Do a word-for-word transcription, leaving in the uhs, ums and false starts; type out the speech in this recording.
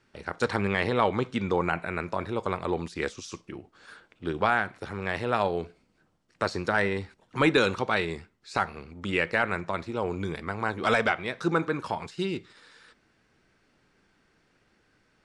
ครับจะทำยังไงให้เราไม่กินโดนัทอันนั้นตอนที่เรากำลังอารมณ์เสียสุดๆอยู่หรือว่าจะทำยังไงให้เราตัดสินใจไม่เดินเข้าไปสั่งเบียร์แก้วนั้นตอนที่เราเหนื่อยมากๆอยู่อะไรแบบนี้คือมันเป็นของที่